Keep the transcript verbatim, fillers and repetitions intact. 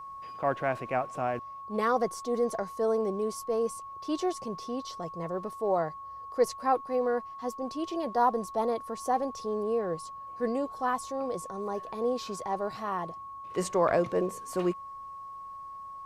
car traffic outside. Now that students are filling the new space, teachers can teach like never before. Chris Krautkramer has been teaching at Dobyns-Bennett for seventeen years. Her new classroom is unlike any she's ever had. This door opens so we